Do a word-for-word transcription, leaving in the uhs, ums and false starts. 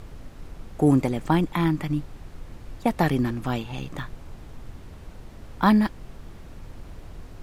Kuuntele vain ääntäni ja tarinan vaiheita. Anna